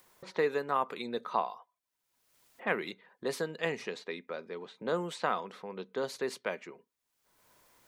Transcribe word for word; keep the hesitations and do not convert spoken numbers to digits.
stay them up in the car. Harry listened anxiously, but there was no sound from the Dursleys' bedroom.